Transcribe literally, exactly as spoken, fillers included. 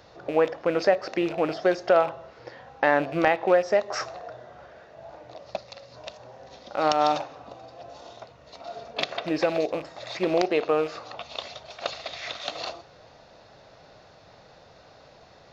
with Windows X P, Windows Vista, and Mac O S X. Uh, these are more, a few more papers.